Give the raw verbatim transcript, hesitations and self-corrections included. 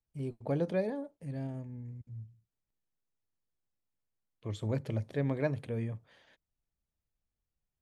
¿Y cuál otra era? Era, mm, por supuesto, las tres más grandes, creo yo.